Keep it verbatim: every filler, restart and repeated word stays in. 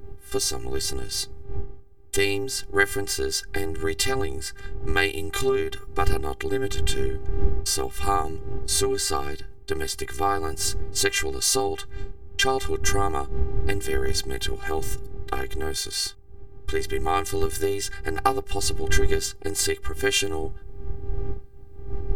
for some listeners. Themes, references, and retellings may include, but are not limited to, self-harm, suicide, domestic violence, sexual assault, childhood trauma, and various mental health diagnoses. Please be mindful of these and other possible triggers and seek professional